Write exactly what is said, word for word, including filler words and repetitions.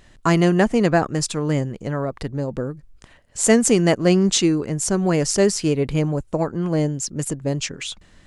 "I know nothing about Mister Lin," interrupted Milburgh, sensing that Ling Chu in some way associated him with Thornton Lyne's misadventures.